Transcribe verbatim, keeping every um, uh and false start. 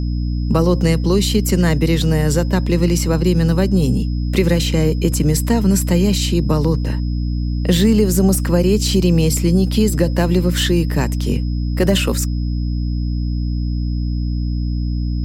Болотная площадь и набережная затапливались во время наводнений, превращая эти места в настоящие болота. Жили в Замоскворечье ремесленники, изготавливавшие катки. Кадашовск.